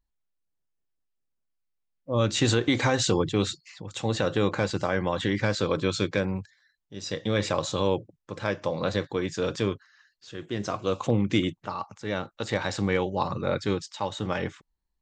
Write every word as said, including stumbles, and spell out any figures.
呃，其实一开始我就是我从小就开始打羽毛球，一开始我就是跟一些，因为小时候不太懂那些规则，就随便找个空地打这样，而且还是没有网的，就超市买